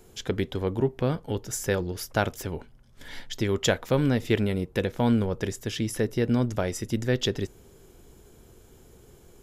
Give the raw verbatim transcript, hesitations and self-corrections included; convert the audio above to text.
битова група от село Старцево. Ще ви очаквам на ефирния ни телефон нула три шест едно двадесет и две четири.